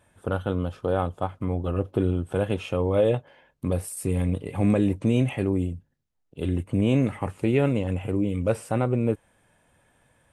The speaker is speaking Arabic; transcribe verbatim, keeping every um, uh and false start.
الفراخ المشوية على الفحم، وجربت الفراخ الشواية. بس يعني هما الاتنين حلوين، الاتنين حرفيا يعني حلوين، بس انا بالنسبة